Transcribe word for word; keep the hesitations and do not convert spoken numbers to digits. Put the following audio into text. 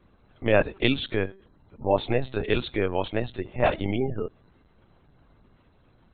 med at elske vores næste, elske vores næste her i menighed.